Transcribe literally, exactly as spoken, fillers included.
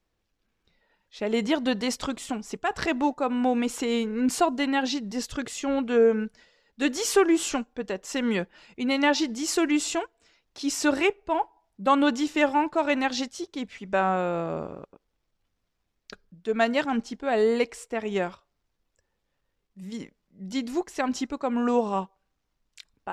J'allais dire de destruction. C'est pas très beau comme mot, mais c'est une sorte d'énergie de destruction, de, de dissolution, peut-être, c'est mieux. Une énergie de dissolution qui se répand dans nos différents corps énergétiques et puis bah, euh, de manière un petit peu à l'extérieur. Dites-vous que c'est un petit peu comme l'aura.